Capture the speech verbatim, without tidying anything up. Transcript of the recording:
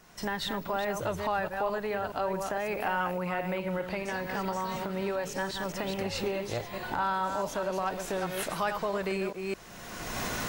International players of higher quality, I, I would say. Um, we had Megan Rapinoe come along from the U S national team this year. Yep. Um, also the likes of high quality